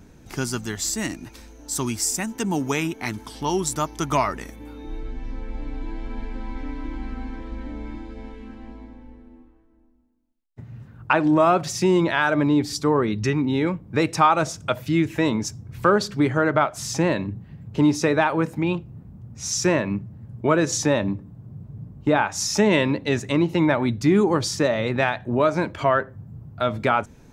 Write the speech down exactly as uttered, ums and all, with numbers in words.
because of their sin, so he sent them away and closed up the garden. I loved seeing Adam and Eve's story, didn't you? They taught us a few things. First, we heard about sin. Can you say that with me? Sin. What is sin? Yeah, sin is anything that we do or say that wasn't part of God's